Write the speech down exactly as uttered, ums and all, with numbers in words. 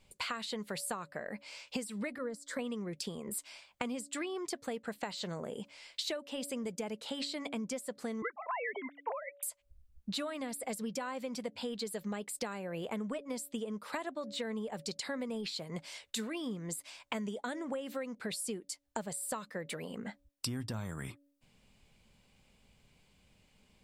passion for soccer, his rigorous training routines, and his dream to play professionally, showcasing the dedication and discipline required in sports. Join us as we dive into the pages of Mike's diary and witness the incredible journey of determination, dreams, and the unwavering pursuit of a soccer dream. Dear Diary,